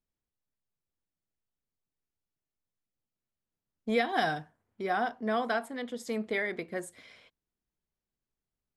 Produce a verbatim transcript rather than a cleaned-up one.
Yeah. Yeah. No, that's an interesting theory because